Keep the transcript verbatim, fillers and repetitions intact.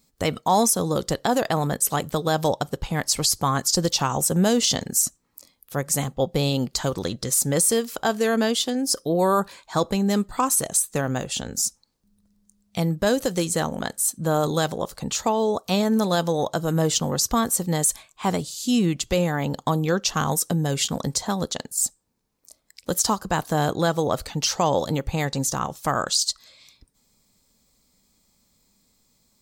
They've also looked at other elements like the level of the parent's response to the child's emotions. For example, being totally dismissive of their emotions or helping them process their emotions. And both of these elements, the level of control and the level of emotional responsiveness, have a huge bearing on your child's emotional intelligence. Let's talk about the level of control in your parenting style first.